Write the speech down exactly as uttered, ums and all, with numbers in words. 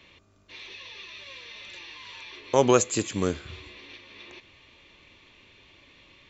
области тьмы